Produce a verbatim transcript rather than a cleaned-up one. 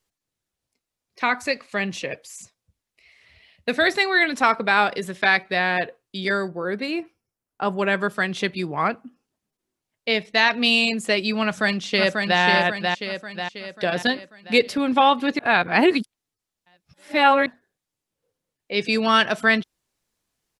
Toxic friendships. The first thing we're going to talk about is the fact that you're worthy of whatever friendship you want. If that means that you want a friendship, a friendship that, friendship, that, friendship, that doesn't friendship, get too involved with you, uh, failure. If you want a friendship